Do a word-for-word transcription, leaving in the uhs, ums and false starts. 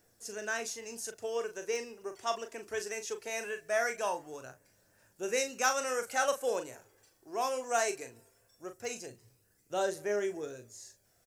to the nation in support of the then Republican presidential candidate Barry Goldwater, the then Governor of California, Ronald Reagan, repeated those very words.